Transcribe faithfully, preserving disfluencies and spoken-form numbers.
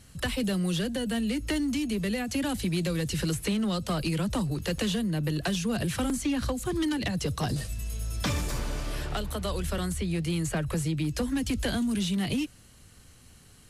تحد مجددا للتنديد بالاعتراف بدولة فلسطين، وطائرته تتجنب الأجواء الفرنسية خوفا من الاعتقال. القضاء الفرنسي يدين ساركوزي بتهمة التآمر الجنائي